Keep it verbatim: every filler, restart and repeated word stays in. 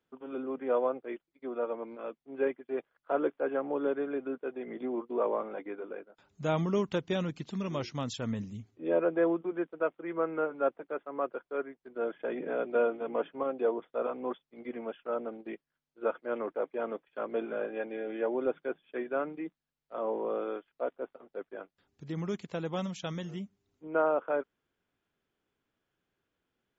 لوري اوان په کې ولغه کومځای کې خلک تجمع لري دلته د ملي اردو اوان لګیدلای دا د امړو ټپیانو کې څومره ماشومان شامل دي یاره د حدود تقریبا د تکه سمات ښکاری چې د شای د ماشومان دی او سره نور سپینګری مشران هم دي زخمیانو ټپیانو کې شامل یعنی یو لس کس شهیدان دي او شپږ کس هم ټپیان په دې مړو کې طالبان هم شامل دي نه خیر